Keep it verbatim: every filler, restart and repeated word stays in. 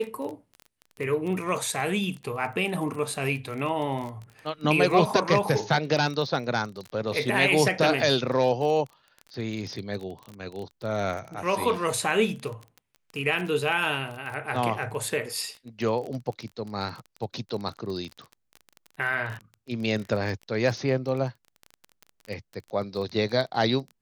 seco, pero un rosadito, apenas un rosadito, no... No, no me rojo, gusta que rojo. esté sangrando, sangrando, pero sí me gusta el rojo, sí, sí me gusta, me gusta así. Rojo rosadito, tirando ya a, a, no, a cocerse. Yo un poquito más, poquito más crudito. Ah. Y mientras estoy haciéndola, este, cuando llega, hay un,